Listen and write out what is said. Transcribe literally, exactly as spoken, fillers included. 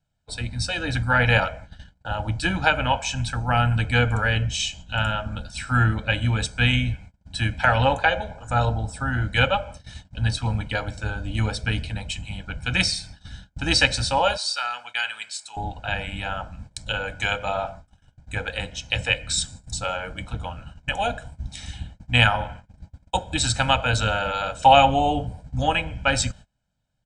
So you can see these are greyed out. Uh, we do have an option to run the Gerber Edge um, through a U S B to parallel cable available through Gerber, and that's when we go with the, the U S B connection here. But for this for this exercise, uh, we're going to install a, um, a Gerber Gerber Edge F X. So we click on Network. Now, oh, this has come up as a firewall warning. Basically,